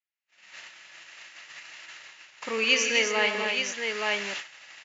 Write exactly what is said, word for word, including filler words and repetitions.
круизный лайнер